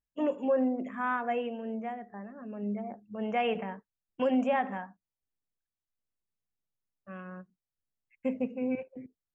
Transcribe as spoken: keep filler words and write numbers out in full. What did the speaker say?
मु, मुन हाँ वही मुंजा था ना, मुंजा मुंजा ही था। मुंजिया था। हाँ।